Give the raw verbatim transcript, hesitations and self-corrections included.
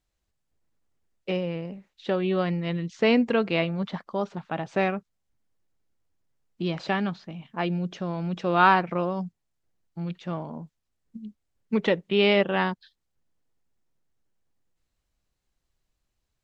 Eh, yo vivo en, en el centro, que hay muchas cosas para hacer, y allá no sé, hay mucho, mucho barro, mucho, mucha tierra.